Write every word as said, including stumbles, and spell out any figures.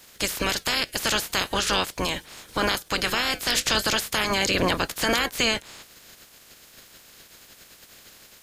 Кількість смертей зросте у жовтні. Вона сподівається, що зростання рівня вакцинації